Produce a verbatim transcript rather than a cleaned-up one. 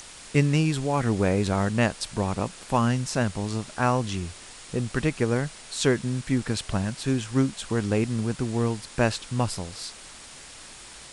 In these waterways our nets brought up fine samples of algae, in particular certain fucus plants whose roots were laden with the world's best mussels.